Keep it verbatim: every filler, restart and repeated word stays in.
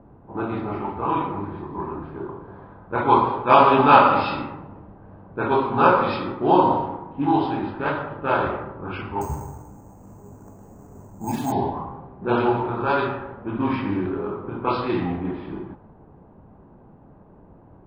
надеюсь, нашему здоровью, надеюсь, тоже успеху. Так вот, там были надписи. Так вот, надписи он кинулся искать в Китае расшифровку. Не смог. Даже ему показали предыдущую, предпоследнюю версию.